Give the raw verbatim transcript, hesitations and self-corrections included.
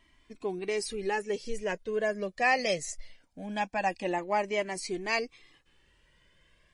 el Congreso y las legislaturas locales, una para que la Guardia Nacional